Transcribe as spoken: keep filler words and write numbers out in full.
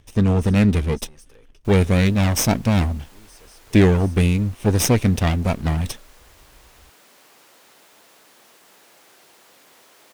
the northern end of it, where they now sat down, the oral being for the second time that night.